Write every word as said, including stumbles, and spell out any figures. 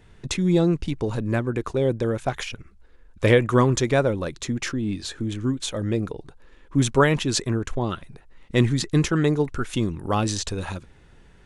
The two young people had never declared their affection. They had grown together like two trees whose roots are mingled, whose branches intertwined, and whose intermingled perfume rises to the heavens.